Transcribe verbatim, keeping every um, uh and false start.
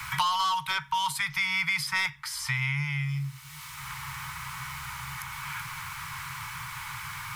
Palaute positiiviseksi.